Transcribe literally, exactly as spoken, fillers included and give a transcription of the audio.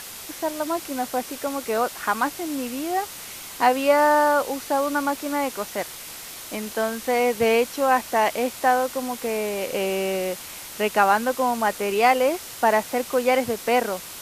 usar la máquina. Fue así como que oh, jamás en mi vida había usado una máquina de coser. Entonces, de hecho, hasta he estado como que eh, recabando como materiales para hacer collares de perro.